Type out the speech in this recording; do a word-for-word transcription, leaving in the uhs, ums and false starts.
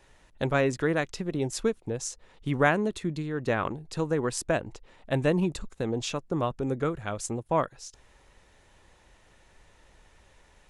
And by his great activity and swiftness, he ran the two deer down till they were spent, and then he took them and shut them up in the goat house in the forest.